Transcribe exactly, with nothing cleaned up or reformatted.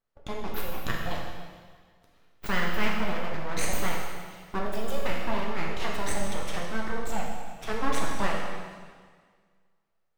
真的是反对。法发后来的魔术赛，我们仅仅把后来马跳脱是一种传播工具、传播手段。